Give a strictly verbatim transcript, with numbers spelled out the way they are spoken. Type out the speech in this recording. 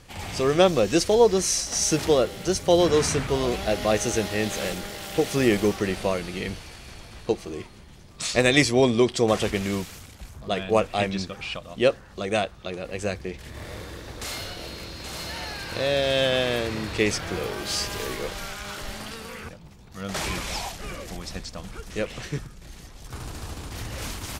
So remember, just follow those simple, just follow those simple advices and hints, and hopefully you'll go pretty far in the game. Hopefully, and at least you won't look so much like a noob, oh like man, what I'm. Just got shot off. Yep, like that, like that, exactly. And case closed. There you go. Yep. Remember, always head stomp. Yep.